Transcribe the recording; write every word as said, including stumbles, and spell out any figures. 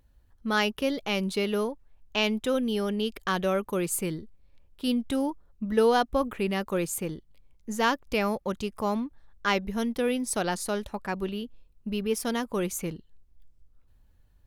Michelangelo এণ্ট'নিওনিক আদৰ কৰিছিল কিন্তু ব্ল'আপক ঘৃণা কৰিছিল, যাক তেওঁ অতি কম আভ্যন্তৰীণ চলাচল থকা বুলি বিবেচনা কৰিছিল।